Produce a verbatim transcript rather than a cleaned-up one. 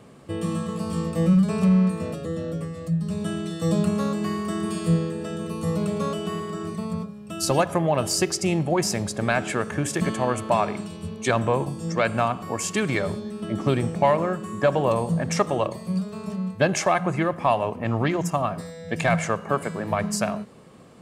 Select from one of sixteen voicings to match your acoustic guitar's body: Jumbo, Dreadnought, or Studio, including Parlor, Double O, and Triple O. Then track with your Apollo in real time to capture a perfectly mic'd sound.